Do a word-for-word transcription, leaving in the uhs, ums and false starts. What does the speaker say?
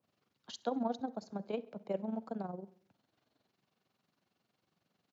что можно посмотреть по первому каналу